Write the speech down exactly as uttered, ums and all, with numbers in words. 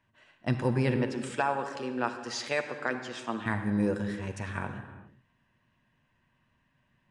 en probeerde met een flauwe glimlach de scherpe kantjes van haar humeurigheid te halen.